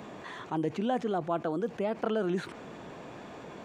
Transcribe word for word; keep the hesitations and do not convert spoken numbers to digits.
அந்த சில்லா சில்லா பாட்டை வந்து தேட்டரில் ரிலீஸ்